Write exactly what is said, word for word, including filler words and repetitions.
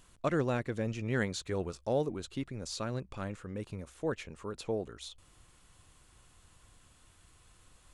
Utter lack of engineering skill was all that was keeping the Silent Pine from making a fortune for its holders.